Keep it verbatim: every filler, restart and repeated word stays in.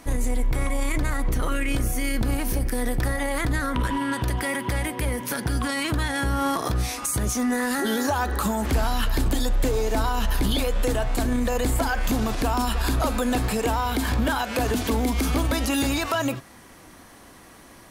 नजर करे ना, थोड़ी सी भी फिक्र करे ना, मन्नत कर कर के थक गई मैं ओ सजना। लाखों का दिल तेरा, ये तेरा थंडर सा ठुमका, अब नखरा ना कर तू बिजली बन